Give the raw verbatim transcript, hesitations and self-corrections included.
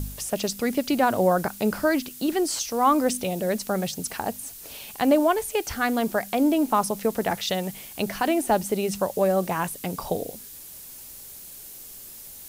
such as three fifty dot org, encouraged even stronger standards for emissions cuts, and they want to see a timeline for ending fossil fuel production and cutting subsidies for oil, gas, and coal.